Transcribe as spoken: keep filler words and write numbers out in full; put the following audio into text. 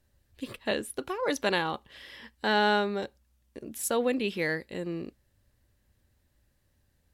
because the power's been out. Um, it's so windy here, and